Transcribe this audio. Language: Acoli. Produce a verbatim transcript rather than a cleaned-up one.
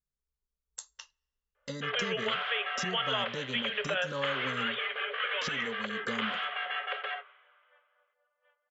Entebbe tye bar ndege madit loyo weng ki i lobo Uganda.